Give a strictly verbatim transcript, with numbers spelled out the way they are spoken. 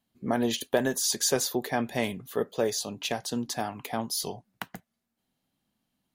managed Bennett's successful campaign for a place on Chatham Town Council.